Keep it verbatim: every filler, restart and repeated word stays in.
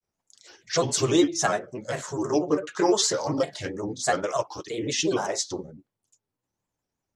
Schon zu Lebzeiten erfuhr Robert große Anerkennung seiner akademischen Leistungen.